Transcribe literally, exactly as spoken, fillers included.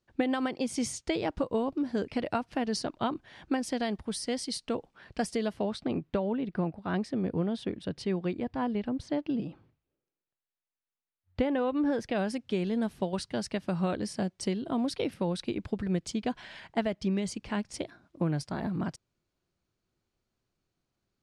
Men når man insisterer på åbenhed, kan det opfattes som om, man sætter en proces i stå, der stiller forskningen dårligt i konkurrence med undersøgelser og teorier, der er let omsættelige. Den åbenhed skal også gælde, når forskere skal forholde sig til og måske forske i problematikker af værdimæssig karakter, understreger Martin.